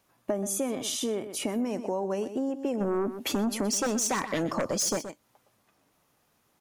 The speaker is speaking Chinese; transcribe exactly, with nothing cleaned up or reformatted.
本县是全美国唯一并无贫穷线下人口的县。